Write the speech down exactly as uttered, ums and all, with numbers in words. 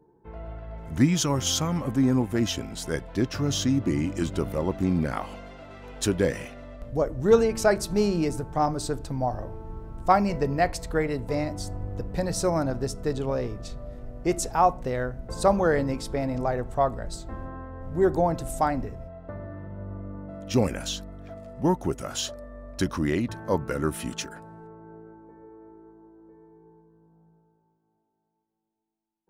These are some of the innovations that DITRA C B is developing now, today. What really excites me is the promise of tomorrow. Finding the next great advance, the penicillin of this digital age. It's out there, somewhere in the expanding light of progress. We're going to find it. Join us, work with us, to create a better future.